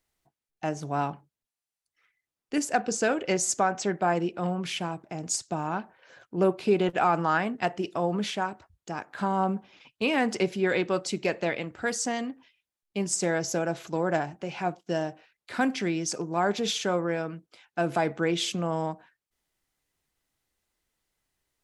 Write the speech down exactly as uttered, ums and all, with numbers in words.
as well. This episode is sponsored by the Om Shop and Spa, located online at the om shop dot com. And if you're able to get there in person in Sarasota, Florida, they have the country's largest showroom of vibrational